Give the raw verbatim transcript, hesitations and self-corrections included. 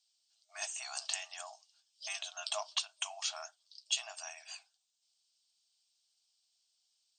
Matthew and Daniel, and an adopted daughter, Genevieve.